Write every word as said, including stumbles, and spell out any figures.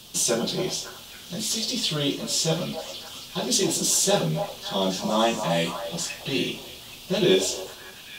seventies. And sixty-three and seven. How do you see this as seven times nine a plus b? That is